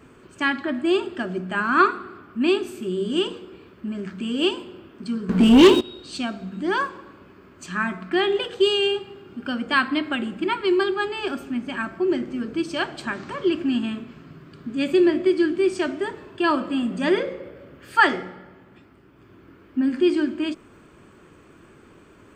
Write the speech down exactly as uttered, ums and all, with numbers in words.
Start करते हैं। कविता में से मिलते जुलते शब्द छांट कर लिखिए। तो कविता आपने पढ़ी थी ना विमल बने, उसमें से आपको मिलते जुलते शब्द छांट कर लिखने हैं। जैसे मिलते जुलते शब्द क्या होते हैं? जल, फल। मिलते जुलते